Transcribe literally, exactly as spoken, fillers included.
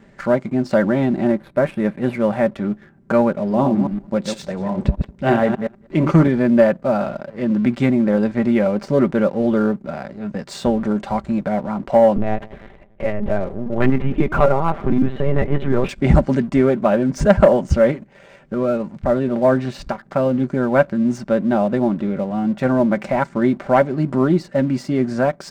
strike against Iran, and especially if Israel had to go it alone, which they won't. I included in that uh, in the beginning there, the video. It's a little bit older. Uh, that soldier talking about Ron Paul and that. And uh, when did he get cut off? When he was saying that Israel should be able to do it by themselves, right? Uh, probably the largest stockpile of nuclear weapons, but no, they won't do it alone. General McCaffrey privately briefs N B C execs